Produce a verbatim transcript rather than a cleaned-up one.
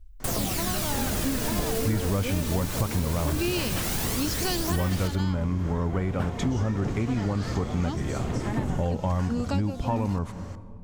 These Russians weren't fucking around. One dozen men were arrayed on a two hundred eighty-one foot mega yacht, all armed with new polymer